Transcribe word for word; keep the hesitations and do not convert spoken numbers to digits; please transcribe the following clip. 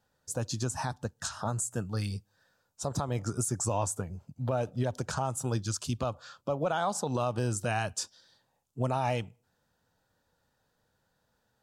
that you just have to constantly, sometimes it's exhausting, but you have to constantly just keep up. But what I also love is that when I